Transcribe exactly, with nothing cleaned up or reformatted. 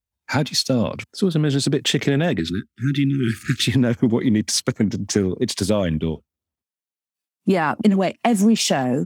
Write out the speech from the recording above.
How do you start? It's always a measure. It's a bit chicken and egg, isn't it? How do you know? How do you know what you need to spend until it's designed? Or yeah, in a way, every show